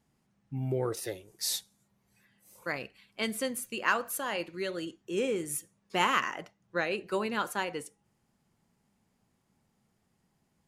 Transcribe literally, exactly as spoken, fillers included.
more things. Right. And since the outside really is bad, right? Going outside is